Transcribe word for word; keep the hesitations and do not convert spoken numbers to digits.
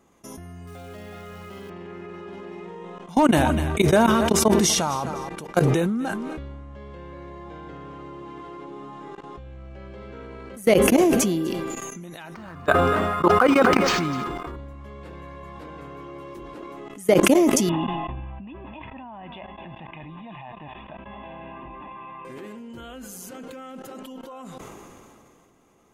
هنا إذاعة صوت الشعب تقدم زكاتي من إعداد رقية الكفي. زكاتي من إخراج زكريا الهاتف. إن الزكاة تطهر